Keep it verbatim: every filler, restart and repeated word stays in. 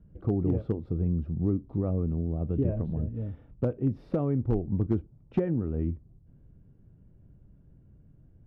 called all yeah. sorts of things, root grow and all other yeah, different ones. Yeah, yeah. But it's so important because generally